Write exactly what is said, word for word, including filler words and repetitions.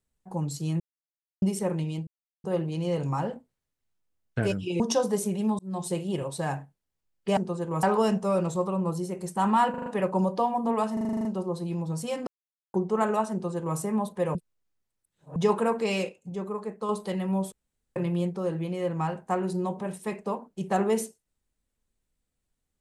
conciencia, un discernimiento del bien y del mal, que Claro. muchos decidimos no seguir, o sea, que entonces lo hace- algo dentro de nosotros nos dice que está mal, pero como todo el mundo lo hace, entonces lo seguimos haciendo, la cultura lo hace, entonces lo hacemos, pero yo creo que, yo creo que todos tenemos un discernimiento del bien y del mal, tal vez no perfecto, y tal vez